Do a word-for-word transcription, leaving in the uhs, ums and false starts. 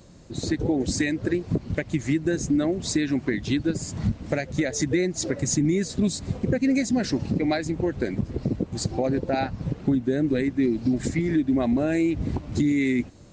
se concentrem para que vidas não sejam perdidas, para que acidentes, para que sinistros e para que ninguém se machuque, que é o mais importante. Você pode estar cuidando aí de, de um filho, de uma mãe que